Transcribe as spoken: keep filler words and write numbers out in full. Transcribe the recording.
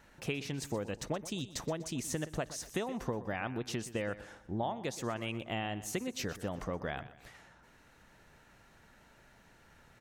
for the twenty twenty Cineplex Film Program, which is their longest-running and signature film program.